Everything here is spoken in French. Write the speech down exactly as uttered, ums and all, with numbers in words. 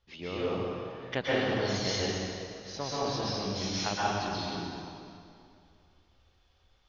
Viol quatre-vingt-dix-sept cent soixante-dix à Paris.